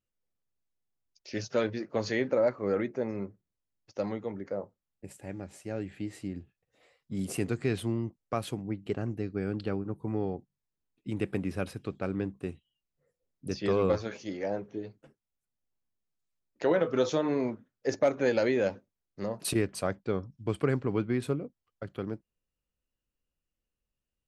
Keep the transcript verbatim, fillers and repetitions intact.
Sí, está difícil. Conseguir trabajo ahorita en- está muy complicado. Está demasiado difícil. Y siento que es un paso muy grande, weón, ya uno como independizarse totalmente de Sí, es un todo. paso gigante. Qué bueno, pero son, es parte de la vida, ¿no? Sí, exacto. Vos, por ejemplo, vos vivís solo actualmente.